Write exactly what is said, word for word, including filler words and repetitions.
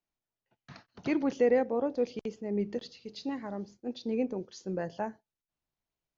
Гэр бүлээрээ буруу зүйл хийснээ мэдэрч хэчнээн харамссан ч нэгэнт өнгөрсөн байлаа.